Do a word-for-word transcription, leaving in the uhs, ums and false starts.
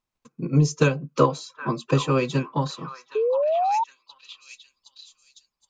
Mister DOS on Special Agent Awesome.